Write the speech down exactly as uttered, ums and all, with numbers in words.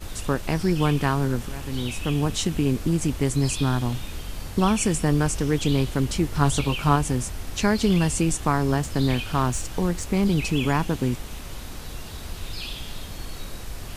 for every one dollar of revenues from what should be an easy business model. Losses then must originate from two possible causes: charging lessees far less than their costs, or expanding too rapidly.